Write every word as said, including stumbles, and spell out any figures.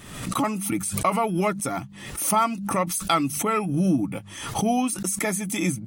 conflicts over water, farm crops, and fuel wood, whose scarcity is